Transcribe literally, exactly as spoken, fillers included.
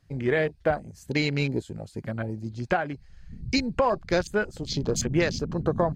in diretta, in streaming, sui nostri canali digitali, in podcast sul sito s b s punto com